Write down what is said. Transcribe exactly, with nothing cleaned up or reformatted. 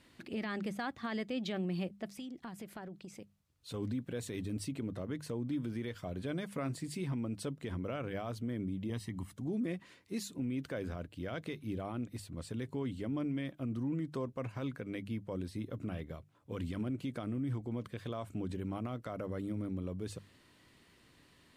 Iran के साथ हालतें जंग में है। तफसील आसिफ फारूकी से। सऊदी प्रेस एजेंसी के मुताबिक सऊदी वजीर खारजा ने फ्रांसीसी हममनसब के हमरा रियाज में मीडिया से गुफ्तगू में इस उम्मीद का इजहार किया कि ईरान इस मसले को यमन में अंदरूनी तौर पर हल करने की पॉलिसी अपनाएगा और यमन की कानूनी हुकूमत के खिलाफ मुजरिमाना कार्रवाइयों में मुलव्वस